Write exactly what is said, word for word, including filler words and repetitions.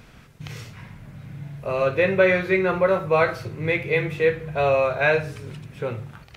Uh, then by using number of bars, make M shape uh, as shown.